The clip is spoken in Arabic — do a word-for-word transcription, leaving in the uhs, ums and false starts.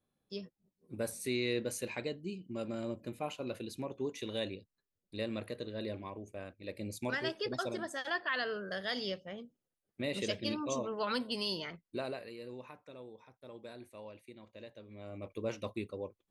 فيها. بس بس الحاجات دي ما, ما ما بتنفعش الا في السمارت ووتش الغاليه، اللي هي الماركات الغاليه المعروفه يعني. لكن ما سمارت انا ووتش اكيد قلت مثلا بسألك على الغالية، فاهم؟ ماشي. مش اكيد لكن مش ب اه أربعمائة جنيه يعني. لا لا، وحتى لو حتى لو ب ألف او ألفين او ثلاثة ما, ما بتبقاش دقيقه برضه.